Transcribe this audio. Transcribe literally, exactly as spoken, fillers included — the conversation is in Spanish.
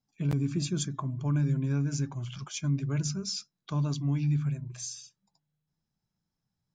El edificio se compone de unidades de construcción diversas, todas muy diferentes.